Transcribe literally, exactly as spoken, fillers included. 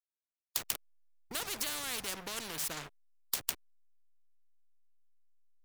no be january dem born musa